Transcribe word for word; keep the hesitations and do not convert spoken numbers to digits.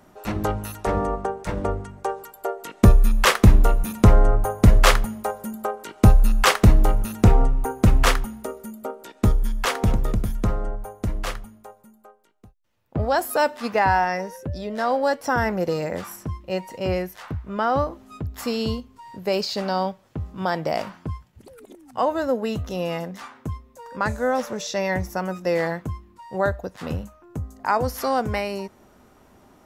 What's up, you guys? You know what time it is. It is Motivational Monday. Over the weekend, my girls were sharing some of their work with me. I was so amazed